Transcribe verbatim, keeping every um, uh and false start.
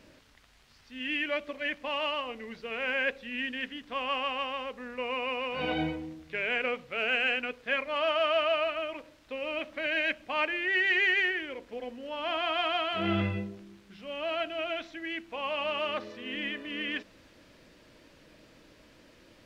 Si le trépas nous est inévitable, quelle vaine terreur te fait pâlir pour moi? Je ne suis pas si mis